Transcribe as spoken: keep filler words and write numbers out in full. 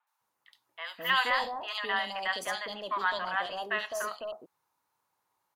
En Flora tiene una vegetación de tipo matorral disperso